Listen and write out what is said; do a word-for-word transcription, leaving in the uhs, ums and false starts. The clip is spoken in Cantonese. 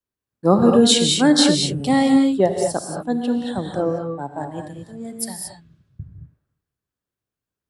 我去到荃灣荃榮街約十五分鐘後到，麻煩你等多一陣。